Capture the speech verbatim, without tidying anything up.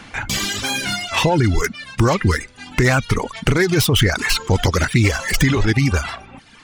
Hollywood, Broadway, teatro, redes sociales, fotografía, estilos de vida.